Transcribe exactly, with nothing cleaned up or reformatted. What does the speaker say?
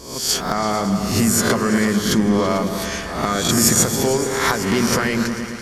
Um, his government to, uh, uh, to be successful has been trying